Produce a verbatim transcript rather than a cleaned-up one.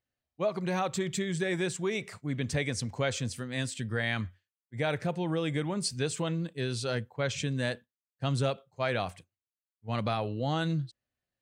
Welcome to How To Tuesday this week. We've been taking some questions from Instagram. We got a couple of really good ones. This one is a question that comes up quite often. You want to buy one